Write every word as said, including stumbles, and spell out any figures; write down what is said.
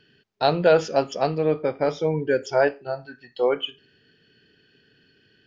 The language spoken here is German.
Anders als andere Verfassungen der Zeit nannte die deutsche